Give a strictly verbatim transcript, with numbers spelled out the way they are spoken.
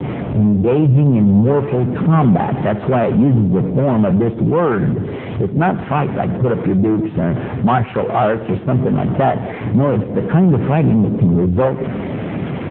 engaging in mortal combat. That's why it uses the form of this word. It's not fight like put up your dukes or martial arts or something like that. No, it's the kind of fighting that can result